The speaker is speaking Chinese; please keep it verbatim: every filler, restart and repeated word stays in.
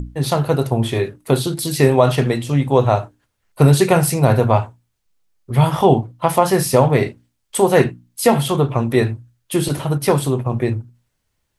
上课的同学，可是之前完全没注意过他，可能是刚新来的吧。然后他发现小美坐在教授的旁边，就是他的教授的旁边。